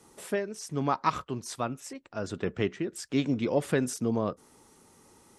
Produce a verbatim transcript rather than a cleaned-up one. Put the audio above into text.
Offense Nummer achtundzwanzig, also der Patriots, gegen die Offense Nummer